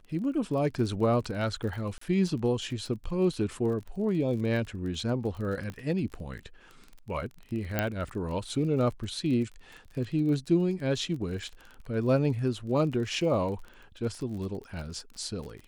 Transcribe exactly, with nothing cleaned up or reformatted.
He would have liked as well to ask her how feasible she supposed it for a poor young man to resemble her at any point, but he had, after all, soon enough perceived that he was doing as she wished by letting his wonder show just a little as silly.